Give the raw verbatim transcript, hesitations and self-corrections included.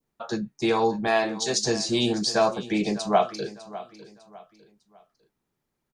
the old man just as he himself had been interrupted.